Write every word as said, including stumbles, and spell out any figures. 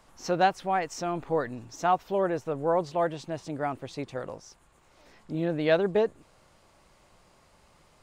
So that's why it's so important. South Florida is the world's largest nesting ground for sea turtles. You know the other bit?